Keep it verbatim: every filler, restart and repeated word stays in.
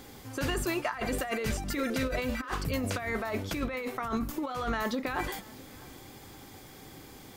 So this week I decided to do a hat inspired by Cubey from Puella Magica.